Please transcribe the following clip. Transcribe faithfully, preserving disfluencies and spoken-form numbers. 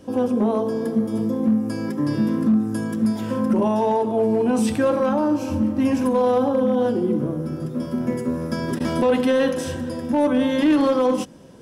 faz mal, como nas carras dins l'ànima, perquè ets mobile dels